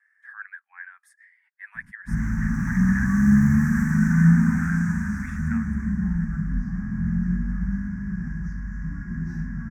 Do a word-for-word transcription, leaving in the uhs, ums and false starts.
tournament lineups, and like you were saying, we should talk to him.